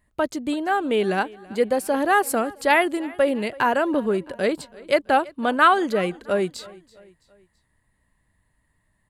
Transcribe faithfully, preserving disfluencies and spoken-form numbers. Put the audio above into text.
पँचदिना मेला जे दशहरासँ चारि दिन पहिने आरम्भ होइत अछि, एतय मनाओल जाइत अछि।